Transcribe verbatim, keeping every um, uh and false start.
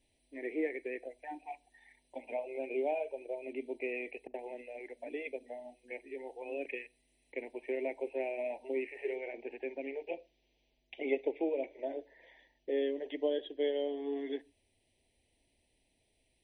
energía, que te dé confianza contra un gran rival, contra un equipo que, que está jugando a Europa League, contra un grandísimo jugador que, que nos pusieron las cosas muy difíciles durante setenta minutos. Y esto es fútbol, al final, eh, un equipo de superior